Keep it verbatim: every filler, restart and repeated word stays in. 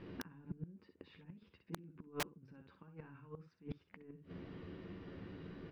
Abend schleicht Wilbur, unser treuer Hauswichtel,